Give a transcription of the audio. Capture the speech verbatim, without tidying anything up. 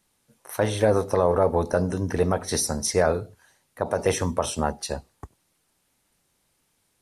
Fa girar tota l'obra al voltant d'un dilema existencial que pateix un personatge.